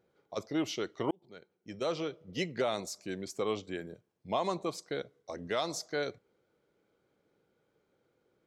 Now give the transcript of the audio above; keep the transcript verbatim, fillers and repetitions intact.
открывшая крупное и даже гигантские месторождения – Мамонтовское, Аганское.